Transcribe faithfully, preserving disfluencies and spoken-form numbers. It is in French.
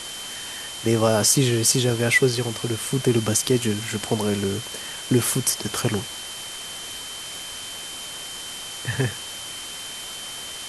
Mais voilà, si je, si j'avais à choisir entre le foot et le basket, je, je prendrais le, le foot de très loin.